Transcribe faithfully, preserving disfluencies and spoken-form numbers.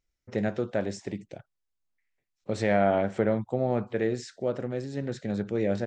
cuarentena total estricta. O sea, fueron como tres, cuatro meses en los que no se podía